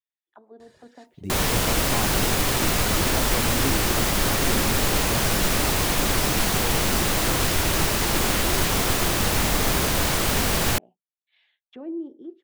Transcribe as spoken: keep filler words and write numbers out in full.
A little perfection. The Join me each